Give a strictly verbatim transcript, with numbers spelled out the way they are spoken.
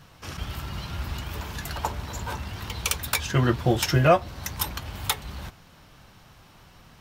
Distributor pulls straight up.